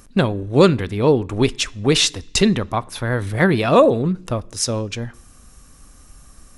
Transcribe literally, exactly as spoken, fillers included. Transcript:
No wonder the old witch wished the tinder box for her very own, thought the soldier.